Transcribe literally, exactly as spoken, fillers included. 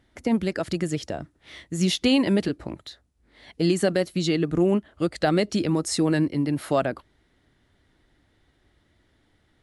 Den Blick auf die Gesichter. Sie stehen im Mittelpunkt. Elisabeth Vigée-Lebrun rückt damit die Emotionen in den Vordergrund.